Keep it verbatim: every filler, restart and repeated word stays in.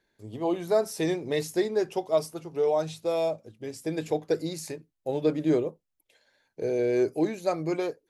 gibi. O yüzden senin mesleğin de çok aslında çok revanşta, mesleğin de çok da iyisin. Onu da biliyorum. Ee, o yüzden böyle